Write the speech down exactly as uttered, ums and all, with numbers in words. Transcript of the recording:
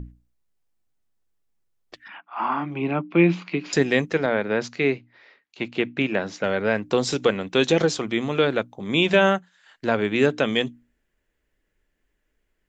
Ah, mira, pues qué excelente, la verdad es que, que qué pilas, la verdad. Entonces, bueno, entonces ya resolvimos lo de la comida, la bebida también